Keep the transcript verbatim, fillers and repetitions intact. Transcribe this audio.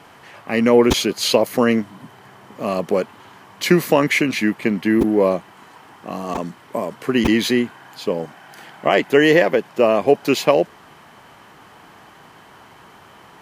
I notice it's suffering, uh, but two functions you can do uh, um, uh, pretty easy. So, all right, there you have it. Uh, hope this helped.